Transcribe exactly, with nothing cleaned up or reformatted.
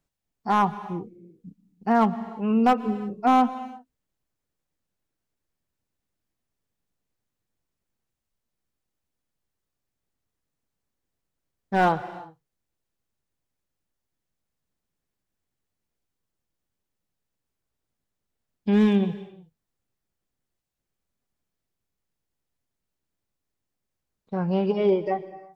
không không nó ờ, ờ, ừ, trời nghe ghê vậy ta.